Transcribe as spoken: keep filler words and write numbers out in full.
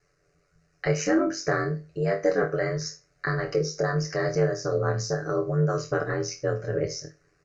Això no obstant, hi ha terraplens en aquells trams que haja de salvar-se algun dels barrancs que el travessa.